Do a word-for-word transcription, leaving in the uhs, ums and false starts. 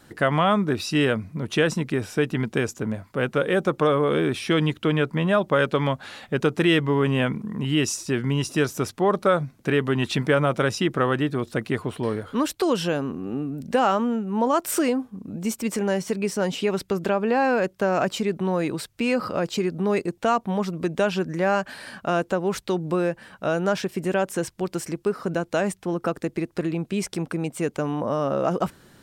команды, все участники с этими тестами. Это, это еще никто не отменял, поэтому это требование есть в Министерстве спорта, требование чемпионата России проводить вот в таких условиях. Ну что же, да, молодцы. Действительно, Сергей Александрович, я вас поздравляю. Это очередной успех, очередной этап, может быть, даже для того, чтобы наша Федерация спорта слепых ходатайствовала как-то перед Паралимпийским комитетом